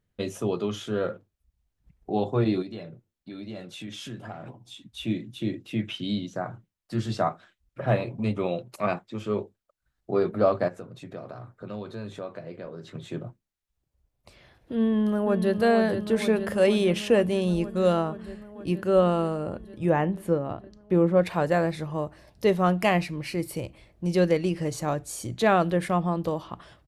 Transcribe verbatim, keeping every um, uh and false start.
每次我都是我会有一点有一点去试探，去去去去皮一下，就是想看那种，哎呀，就是我也不知道该怎么去表达，可能我真的需要改一改我的情绪吧。嗯，我觉得就是可以设定一个一个原则，比如说吵架的时候，对方干什么事情，你就得立刻消气，这样对双方都好。